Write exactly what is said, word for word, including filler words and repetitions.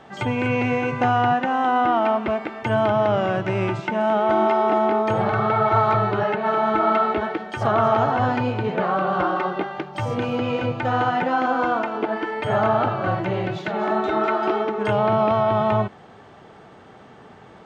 Sitaram Radhe Shyam, Ram Ram Sai Ram, Sitaram Radhe Shyam Ram.